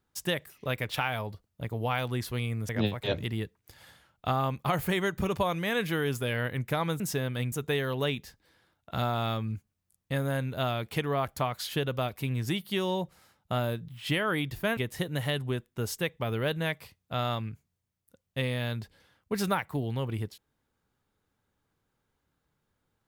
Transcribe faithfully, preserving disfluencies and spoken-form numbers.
stick like a child, like a wildly swinging, like a yeah, fucking yeah. idiot. Um, our favorite put upon manager is there and comments him and that they are late. Um, and then uh, Kid Rock talks shit about King Ezekiel. Uh, Jerry defense gets hit in the head with the stick by the redneck, um, and which is not cool. Nobody hits.